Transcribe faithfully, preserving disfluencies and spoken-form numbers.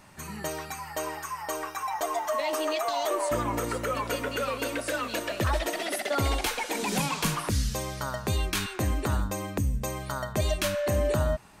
Guys, ini tolong suruh bikin dijadiin sini guys. Aku Crystal.